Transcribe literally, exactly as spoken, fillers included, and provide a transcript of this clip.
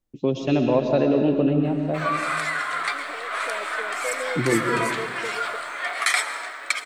Question है, बहुत सारे लोगों को नहीं आता है। बिल्कुल।